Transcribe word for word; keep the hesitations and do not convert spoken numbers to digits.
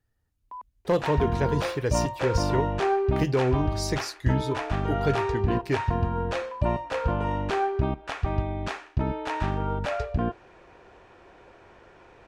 Tentant de clarifier la situation, Ridenhour s'excuse auprès du public.